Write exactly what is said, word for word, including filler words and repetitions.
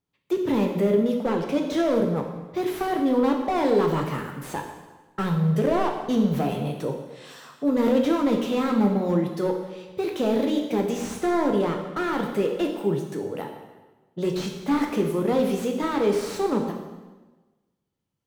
di prendermi qualche giorno per farmi una bella vacanza. Andrò in Veneto, una regione che amo molto perché è ricca di storia, arte e cultura. Le città che vorrei visitare sono tante.